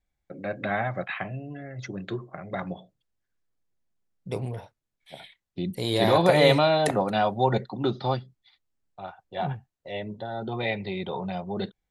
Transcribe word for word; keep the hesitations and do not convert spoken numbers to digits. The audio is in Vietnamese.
Đá đá và thắng Juventus khoảng ba một. Đúng rồi. Thì, thì, thì đối với cái... em á, đội nào vô địch cũng được thôi. À, dạ. Ừ. Em đối với em thì đội nào vô địch